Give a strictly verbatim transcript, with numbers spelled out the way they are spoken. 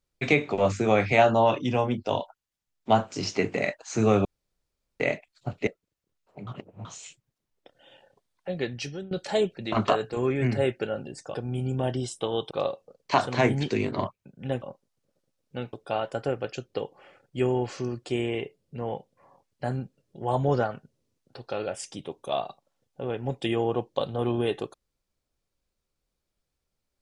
結構すごい部屋の色味とマッチしてて、すごいってなって思います。なんか自分のタイプで言ったらなんか、どういううん。タイプなんですか？ミニマリストとか、タ、タイプそのミニ、というのは、なんか、なんとか、例えばちょっと洋風系の、なん、和モダンとかが好きとか、やっぱりもっとヨーロッパ、ノルウェーとか